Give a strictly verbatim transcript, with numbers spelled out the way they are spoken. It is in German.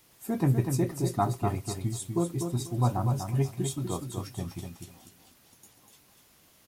Für den Bezirk des Landgerichts Duisburg ist das Oberlandesgericht Düsseldorf zuständig.